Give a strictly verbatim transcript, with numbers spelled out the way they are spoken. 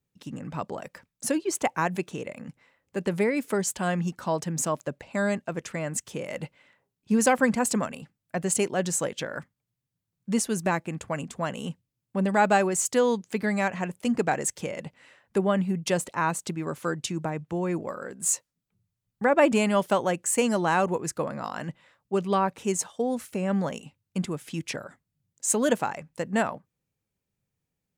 speaking in public, so used to advocating, that the very first time he called himself the parent of a trans kid, he was offering testimony at the state legislature. This was back in twenty twenty, when the rabbi was still figuring out how to think about his kid, the one who'd just asked to be referred to by boy words. Rabbi Daniel felt like saying aloud what was going on would lock his whole family into a future, solidify that no,